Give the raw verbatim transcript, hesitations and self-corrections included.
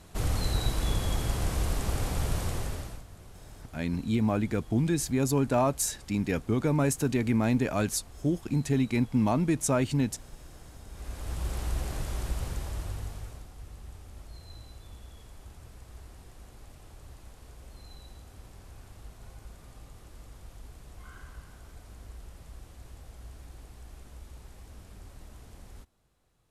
Ein ehemaliger Bundeswehrsoldat, den der Bürgermeister der Gemeinde als hochintelligenten Mann bezeichnet.